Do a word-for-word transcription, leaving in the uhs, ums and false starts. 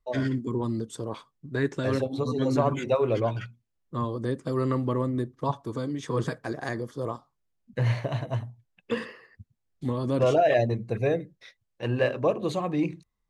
ده اه. نمبر واحد بصراحة، ده يطلع يقول لك عصام نمبر صاصا ده واحد صاحبي براحته. دولة لوحده. اه ده يطلع يقول لك نمبر واحد براحته، فاهم؟ مش هقول لك على حاجة بصراحة. ما اقدرش. فلا يعني انت فاهم. ال- برضه صاحبي ايه،